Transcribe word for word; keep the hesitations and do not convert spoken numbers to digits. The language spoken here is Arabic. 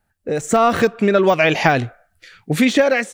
ساخط من الوضع الحالي. وفي شارع